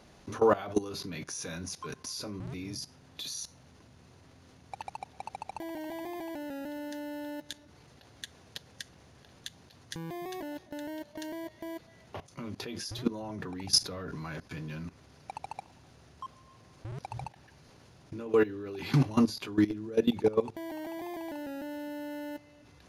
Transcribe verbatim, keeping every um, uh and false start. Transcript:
Parabolas makes sense, but some of these just... It takes too long to restart, in my opinion. Nobody really wants to read Ready Go.